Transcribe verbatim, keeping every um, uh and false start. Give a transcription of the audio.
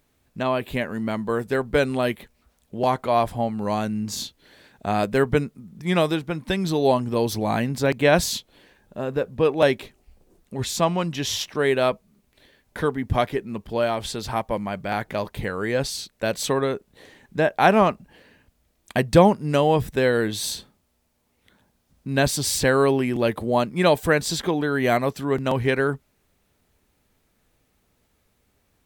Now I can't remember. There have been like walk-off home runs. Uh, there have been, you know, there's been things along those lines, I guess. Uh, that, but like, where someone just straight up Kirby Puckett in the playoffs says, "Hop on my back, I'll carry us." That sort of that. I don't. I don't know if there's necessarily like one. You know, Francisco Liriano threw a no hitter.